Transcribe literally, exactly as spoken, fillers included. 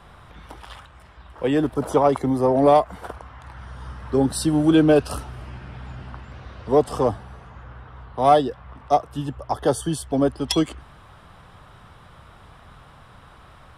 Voyez le petit rail que nous avons là. Donc si vous voulez mettre votre rail à type Arca Suisse pour mettre le truc